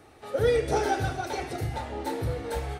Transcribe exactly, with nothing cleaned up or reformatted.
Return of the